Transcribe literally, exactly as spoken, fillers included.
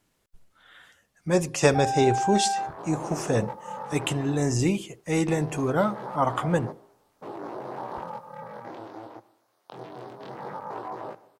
Ma deg tama tayeffust, ikufan akken llan zik ay llan tura reqqmen.